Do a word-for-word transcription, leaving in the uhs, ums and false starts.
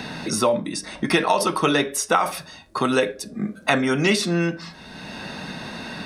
zombies. You can also collect stuff, collect ammunition.